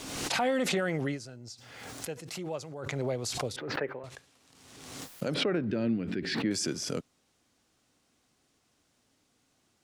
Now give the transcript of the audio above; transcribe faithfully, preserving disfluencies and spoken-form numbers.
tired of hearing reasons that the T wasn't working the way it was supposed to. Let's take a look. I'm sort of done with excuses. So